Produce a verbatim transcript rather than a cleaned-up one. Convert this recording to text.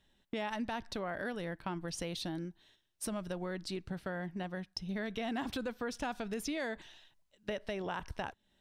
Yeah. And back to our earlier conversation, some of the words you'd prefer never to hear again after the first half of this year, that they lack that